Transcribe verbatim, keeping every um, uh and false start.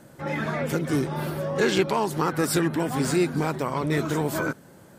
فهمتي؟ اجي بونس معناتها سير البلان فيزيك معناتها اون اي ترو